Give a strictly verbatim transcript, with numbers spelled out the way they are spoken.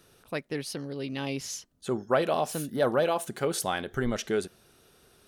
Like there's some really nice. So right off, some... yeah, right off the coastline, it pretty much goes